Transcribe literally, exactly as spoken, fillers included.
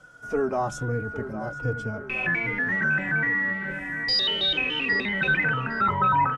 Third oscillator picking that pitch up.